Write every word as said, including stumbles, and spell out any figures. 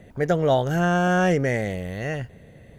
ไม่ต้องร้องไห้แหม